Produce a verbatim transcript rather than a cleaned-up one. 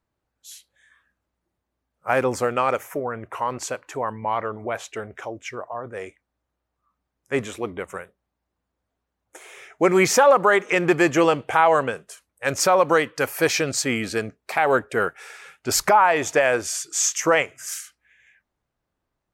Idols are not a foreign concept to our modern Western culture, are they? They just look different. When we celebrate individual empowerment and celebrate deficiencies in character disguised as strengths,